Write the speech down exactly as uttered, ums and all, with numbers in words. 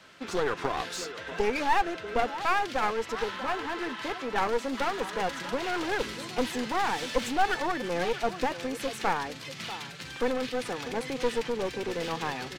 Player props. There you have it. Bet five dollars to get one hundred fifty dollars in bonus bets, win or lose. And see why it's never ordinary at Bet three sixty-five. twenty-one plus only. Must be physically located in Ohio.